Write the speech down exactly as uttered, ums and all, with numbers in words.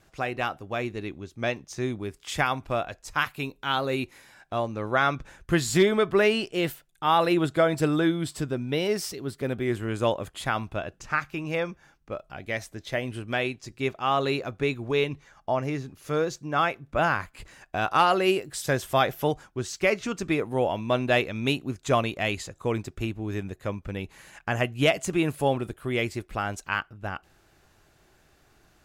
played out the way that it was meant to, with Ciampa attacking Ali on the ramp. Presumably, if Ali was going to lose to The Miz, it was going to be as a result of Ciampa attacking him. But I guess the change was made to give Ali a big win on his first night back. Uh, Ali, says Fightful, was scheduled to be at Raw on Monday and meet with Johnny Ace, according to people within the company, and had yet to be informed of the creative plans at that